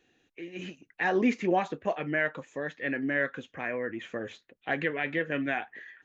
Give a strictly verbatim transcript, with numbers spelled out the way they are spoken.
he, at least he wants to put America first and America's priorities first. I give I give him that.